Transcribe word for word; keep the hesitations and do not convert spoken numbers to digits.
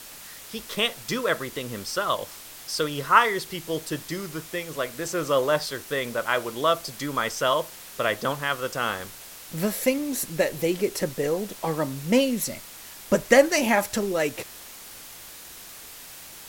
he can't do everything himself. So he hires people to do the things like, this is a lesser thing that I would love to do myself, but I don't have the time. The things that they get to build are amazing. But then they have to, like,